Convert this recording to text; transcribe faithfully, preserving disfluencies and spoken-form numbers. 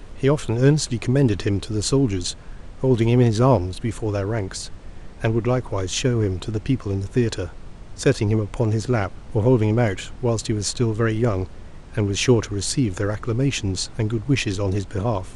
He often earnestly commended him to the soldiers, holding him in his arms before their ranks, and would likewise show him to the people in the theatre, setting him upon his lap, or holding him out whilst he was still very young, and was sure to receive their acclamations and good wishes on his behalf.